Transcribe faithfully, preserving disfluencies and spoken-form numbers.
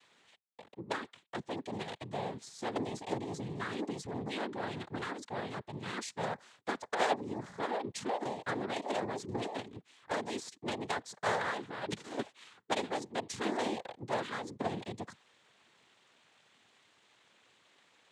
seventies, eighties, and nineties when we were growing up, when I was growing up in Nashville. But um, trouble on the radio was really, at least maybe that's all I heard, but it was truly, there has been a decline.